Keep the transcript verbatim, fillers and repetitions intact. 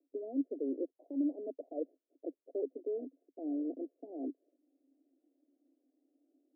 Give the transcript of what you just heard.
Philanthropy is common on the coasts of Portugal, Spain and France.